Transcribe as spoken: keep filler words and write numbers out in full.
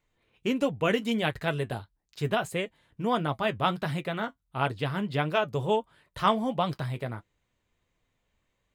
ᱤᱧ ᱫᱚ ᱵᱟᱹᱲᱤᱡ ᱤᱧ ᱟᱴᱠᱟᱨ ᱞᱮᱫᱟ ᱪᱮᱫᱟᱜ ᱥᱮ ᱱᱚᱶᱟ ᱱᱟᱯᱟᱭ ᱵᱟᱝ ᱛᱟᱦᱮᱸ ᱠᱟᱱᱟ ᱟᱨ ᱡᱟᱦᱟᱱ ᱡᱟᱸᱜᱟ ᱫᱚᱦᱚ ᱴᱷᱟᱶ ᱦᱚᱸ ᱵᱟᱝ ᱛᱟᱦᱮᱸ ᱠᱟᱱᱟ ᱾